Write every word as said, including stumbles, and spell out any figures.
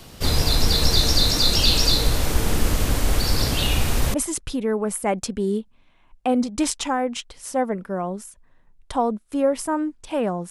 Missus Peter was said to be, and discharged servant girls told fearsome tales